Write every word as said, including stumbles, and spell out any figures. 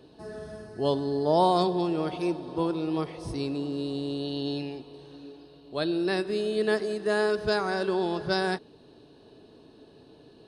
والله يحب المحسنين والذين إذا فعلوا فاحشة